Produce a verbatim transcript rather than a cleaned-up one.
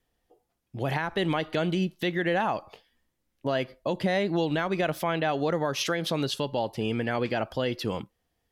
what happened? Mike Gundy figured it out. Like, okay, well, now we got to find out what are our strengths on this football team, and now we got to play to them.